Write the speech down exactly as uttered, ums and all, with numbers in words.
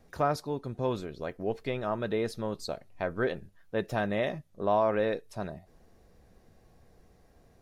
Classical composers like Wolfgang Amadeus Mozart have written "Litanie, lauretanie".